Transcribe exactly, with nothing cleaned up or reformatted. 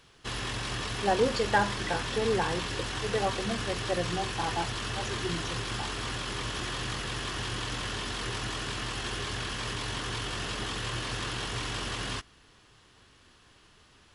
La luce tattica Kel-Lite poteva comunque essere smontata in caso di necessità.